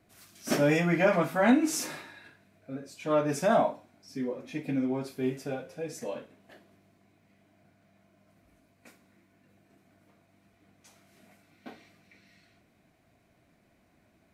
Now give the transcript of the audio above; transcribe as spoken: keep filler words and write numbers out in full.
So here we go, my friends. Let's try this out. See what a chicken in the woods feed uh, tastes like.